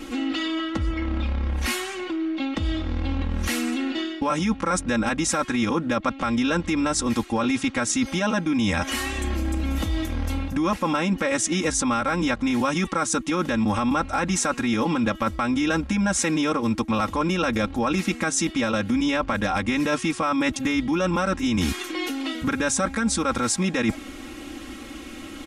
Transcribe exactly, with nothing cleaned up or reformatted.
Wahyu Pras dan Adi Satrio dapat panggilan timnas untuk kualifikasi Piala Dunia. Dua pemain P S I S Semarang yakni Wahyu Prasetyo dan Muhammad Adi Satrio mendapat panggilan timnas senior untuk melakoni laga kualifikasi Piala Dunia pada agenda FIFA Matchday bulan Maret ini. Berdasarkan surat resmi dari